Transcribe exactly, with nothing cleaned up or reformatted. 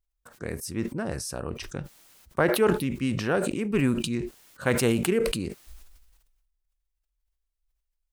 какая цветная сорочка, потертый пиджак и брюки, хотя и крепкие.